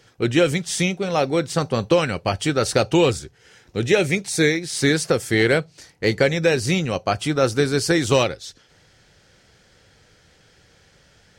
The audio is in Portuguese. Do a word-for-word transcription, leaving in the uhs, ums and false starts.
No dia vinte e cinco, em Lagoa de Santo Antônio, a partir das quatorze. No dia vinte e seis, sexta-feira, em Canidezinho, a partir das dezesseis horas.